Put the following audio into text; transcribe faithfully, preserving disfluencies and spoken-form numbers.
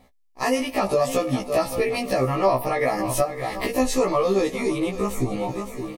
Ha dedicato la sua vita a sperimentare una nuova fragranza che trasforma l'odore di urina in profumo.